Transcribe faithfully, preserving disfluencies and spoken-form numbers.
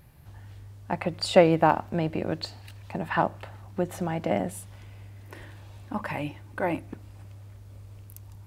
I could show you that. Maybe it would kind of help with some ideas. Okay, great.